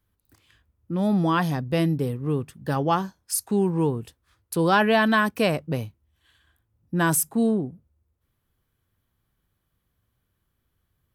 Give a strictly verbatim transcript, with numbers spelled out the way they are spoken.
n'Ụmụahịa Bende Road gawa School Road, tụgharịa n'aka ekpe na School